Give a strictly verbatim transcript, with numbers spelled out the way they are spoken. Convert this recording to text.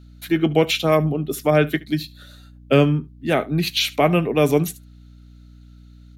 viel gebotcht haben und es war halt wirklich ähm, ja, nicht spannend oder sonst